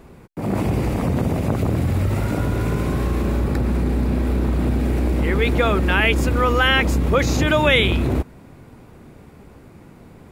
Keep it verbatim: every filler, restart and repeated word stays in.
Here we go, nice and relaxed, push it away.